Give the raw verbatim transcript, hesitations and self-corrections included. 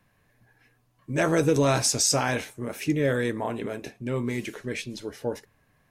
Nevertheless, aside from a funerary monument, no major commissions were forthcoming.